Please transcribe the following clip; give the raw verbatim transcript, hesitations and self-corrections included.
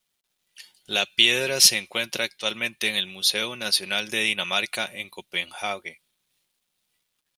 La piedra se encuentra actualmente en el Museo Nacional de Dinamarca en Copenhague.